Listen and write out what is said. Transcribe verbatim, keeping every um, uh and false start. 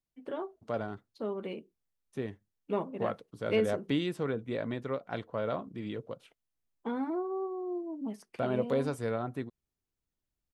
Metro Para, sobre, sí, no, era cuatro. O sea, sería eso. pi sobre el diámetro al cuadrado dividido cuatro. Ah, es También lo puedes que, hacer a la antigua.